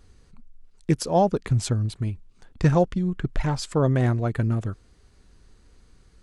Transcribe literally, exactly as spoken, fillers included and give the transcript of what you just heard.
It's all that concerns me, to help you to pass for a man like another.